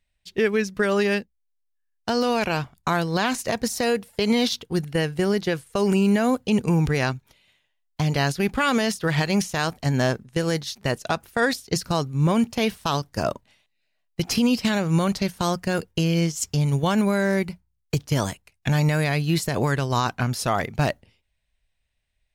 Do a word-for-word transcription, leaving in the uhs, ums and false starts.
It was brilliant. Allora, our last episode finished with the village of Foligno in Umbria. And as we promised, we're heading south, and the village that's up first is called Montefalco. The teeny town of Montefalco is, in one word, idyllic. And I know I use that word a lot. I'm sorry, but